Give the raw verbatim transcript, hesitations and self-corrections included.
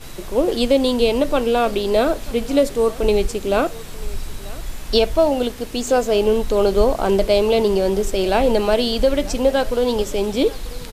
இருக்கும். இதை நீங்கள் என்ன பண்ணலாம் அப்படின்னா ஃப்ரிட்ஜில் ஸ்டோர் பண்ணி வச்சுக்கலாம். எப்போ உங்களுக்கு பீஸா செய்யணும்னு தோணுதோ அந்த டைமில் நீங்கள் வந்து செய்யலாம். இந்த மாதிரி இதை விட சின்னதாக கூட நீங்கள் செஞ்சு